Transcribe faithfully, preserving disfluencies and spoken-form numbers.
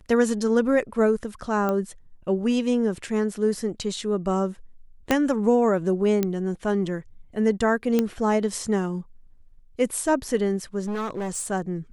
There was a deliberate growth of clouds, a weaving of translucent tissue above, then the roar of the wind and the thunder, and the darkening flight of snow. Its subsidence was not less sudden.